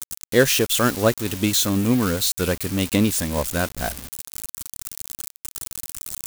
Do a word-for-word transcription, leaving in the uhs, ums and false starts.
Airships aren't likely to be so numerous that I could make anything off that patent.